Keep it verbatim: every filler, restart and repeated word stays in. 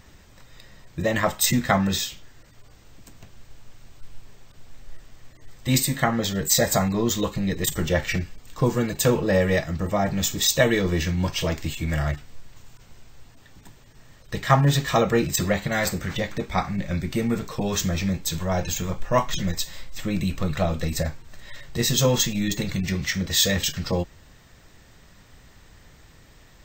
We then have two cameras. These two cameras are at set angles looking at this projection, covering the total area and providing us with stereo vision much like the human eye. The cameras are calibrated to recognise the projected pattern and begin with a coarse measurement to provide us with approximate three D point cloud data. This is also used in conjunction with the surface control.